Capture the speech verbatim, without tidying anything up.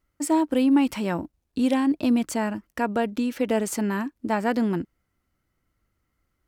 नैरोजा ब्रै मायथाइयाव ईरान एमेचार काबाड्डी फेडारेशना दाजादोंमोन।